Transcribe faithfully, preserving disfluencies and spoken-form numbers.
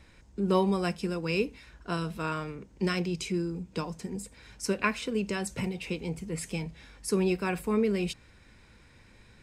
low molecular weight of um, ninety-two daltons. So it actually does penetrate into the skin. So when you got a formulation